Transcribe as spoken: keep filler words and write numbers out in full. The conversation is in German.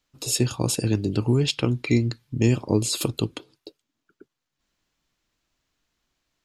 hatte sich, als er in den Ruhestand ging, mehr als verdoppelt.